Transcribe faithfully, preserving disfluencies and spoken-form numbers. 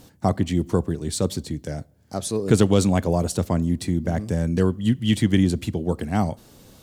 how could you appropriately substitute that? Absolutely. Because there wasn't like a lot of stuff on YouTube back mm-hmm. then. There were YouTube videos of people working out.